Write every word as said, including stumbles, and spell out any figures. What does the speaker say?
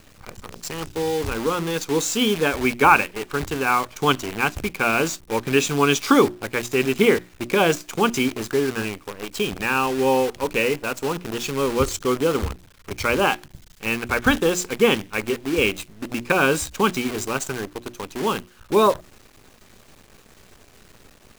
Python samples, I run this, we'll see that we got it. It printed out twenty, and that's because, well, condition one is true, like I stated here, because twenty is greater than or equal to eighteen. Now, well, okay, that's one condition. Well, let's go to the other one. We try that. And if I print this, again, I get the age, because twenty is less than or equal to twenty-one. Well,